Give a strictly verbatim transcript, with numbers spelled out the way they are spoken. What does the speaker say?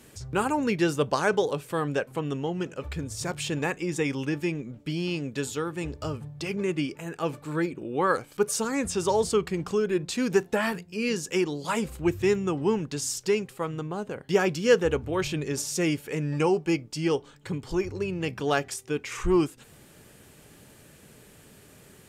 Not only does the Bible affirm that from the moment of conception, that is a living being deserving of dignity and of great worth, but science has also concluded too that that is a life within the womb, distinct from the mother. The idea that abortion is safe and no big deal completely neglects the truth